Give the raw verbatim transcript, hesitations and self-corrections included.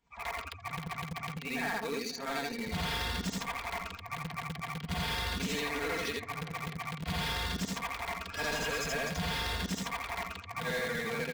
Yeah, really surprising. You heard it. Test, test, test. Very, very good.